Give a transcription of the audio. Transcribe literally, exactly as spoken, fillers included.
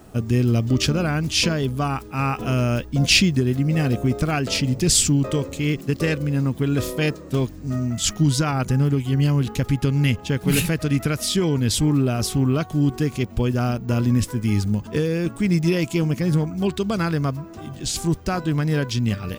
della buccia d'arancia e va a uh, incidere, eliminare quei tralci di tessuto che determinano quell'effetto, mh, scusate, noi lo chiamiamo il capitonné, cioè quell'effetto di trazione sulla, sulla cute che poi dà, dà l'inestetismo. Eh, quindi direi che è un meccanismo molto banale ma sfruttato in maniera geniale.